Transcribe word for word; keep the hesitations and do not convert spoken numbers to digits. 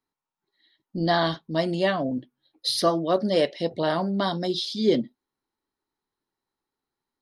Na, mae'n iawn, sylwodd neb heblaw mam ei hun.